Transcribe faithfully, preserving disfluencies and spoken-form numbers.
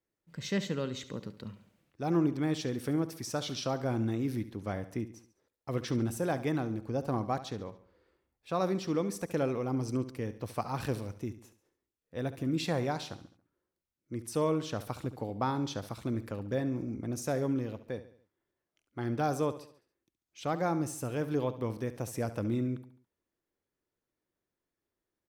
קשה שלא לשפוט אותו. לנו נדמה שלפעמים התפיסה של שרגא נאיבית ובעייתית, אבל כשהוא מנסה להגן על נקודת המבט שלו, אפשר להבין שהוא לא מסתכל על עולם הזנות כתופעה חברתית, אלא כמי שהיה שם. ניצול שהפך לקורבן, שהפך למקרבן, הוא מנסה היום להירפא. מהעמדה הזאת, שרגא מסרב לראות בעובדי תעשיית המין